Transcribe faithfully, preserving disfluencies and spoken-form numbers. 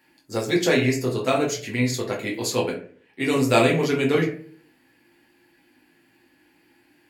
Zazwyczaj jest to totalne przeciwieństwo takiej osoby. Idąc dalej, możemy dojść